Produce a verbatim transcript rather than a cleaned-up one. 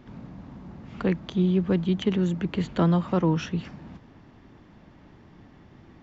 какие водители узбекистана хороший